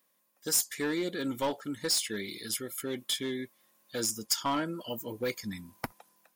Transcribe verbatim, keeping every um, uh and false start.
This period in Vulcan history is referred to as the Time of Awakening.